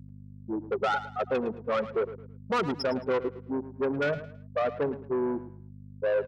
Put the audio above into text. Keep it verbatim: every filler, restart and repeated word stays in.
the rat. I think it's trying to, might be some sort of excuse in there, but I think the, the